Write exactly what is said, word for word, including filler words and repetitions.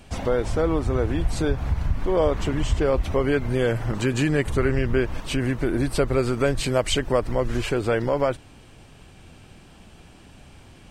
Z P S L u, z Lewicy. Tu oczywiście odpowiednie dziedziny, którymi by ci wiceprezydenci na przykład mogli się zajmować.